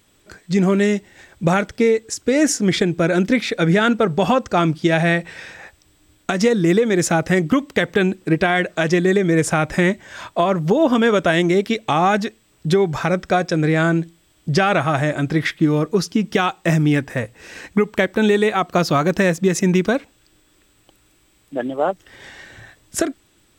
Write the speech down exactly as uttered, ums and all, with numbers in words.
जिन्होंने भारत के space mission पर, अंतरिक्ष अभियान पर बहुत काम किया है, अजय लेले मेरे साथ हैं। ग्रुप कैप्टन रिटायर्ड अजय लेले मेरे साथ हैं और वो हमें बताएंगे कि आज जो भारत का चंद्रयान जा रहा है अंतरिक्ष की ओर, उसकी क्या अहमियत है। ग्रुप कैप्टन लेले, आपका स्वागत है एस बी एस हिंदी पर। धन्यवाद सर।